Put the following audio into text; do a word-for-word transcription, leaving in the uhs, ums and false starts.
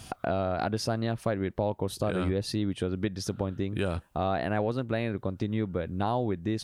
uh, Adesanya fight with Paulo Costa, yeah. the U F C, which was a bit disappointing. Yeah. Uh, and I wasn't planning to continue, but now with this